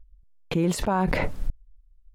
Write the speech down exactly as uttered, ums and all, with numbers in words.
Kælspark